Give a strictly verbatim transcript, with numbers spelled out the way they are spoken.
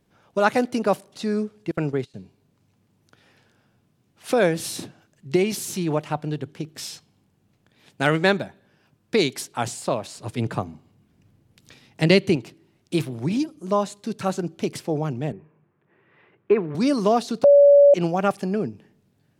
Well, I can think of two different reasons. First, they see what happened to the pigs. Now remember, pigs are a source of income. And they think, if we lost two thousand pigs for one man, if we lost two thousand in one afternoon,